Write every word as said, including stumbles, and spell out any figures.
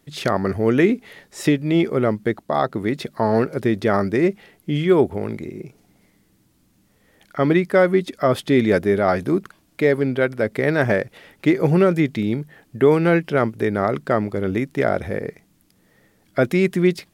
ਸ਼ਾਮਲ ਹੋਣ ਲਈ ਸਿਡਨੀ ਓਲੰਪਿਕ ਪਾਰਕ ਵਿੱਚ ਆਉਣ ਅਤੇ ਜਾਣ ਦੇ ਯੋਗ ਹੋਣਗੇ। ਅਮਰੀਕਾ ਵਿੱਚ ਆਸਟ੍ਰੇਲੀਆ ਦੇ ਰਾਜਦੂਤ ਕੇਵਿਨ ਰਡ ਦਾ ਕਹਿਣਾ ਹੈ ਕਿ ਉਹਨਾਂ ਦੀ ਟੀਮ ਡੋਨਲਡ ਟਰੰਪ ਦੇ ਨਾਲ ਕੰਮ ਕਰਨ ਲਈ ਤਿਆਰ ਹੈ। ਅਤੀਤ ਵਿੱਚ